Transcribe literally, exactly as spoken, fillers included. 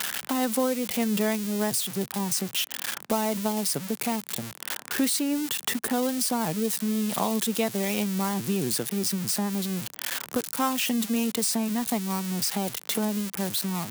I avoided him during the rest of the passage, by advice of the captain, who seemed to coincide with me altogether in my views of his insanity, but cautioned me to say nothing on this head to any person on